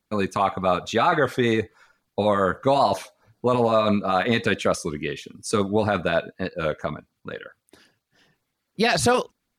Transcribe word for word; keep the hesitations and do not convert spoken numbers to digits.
really talk about geography or golf, let alone uh, antitrust litigation. So we'll have that uh, coming later. Yeah. So